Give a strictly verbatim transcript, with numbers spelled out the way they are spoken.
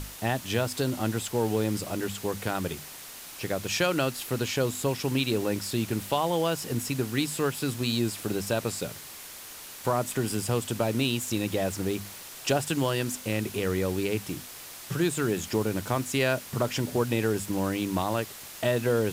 at Justin underscore Williams underscore comedy. Check out the show notes for the show's social media links so you can follow us and see the resources we used for this episode. Fraudsters is hosted by me, Sina Ghaznavi, Justin Williams, and Ariel Lieti. Producer is Jordan Aconcia. Production coordinator is Maureen Malik. Editor is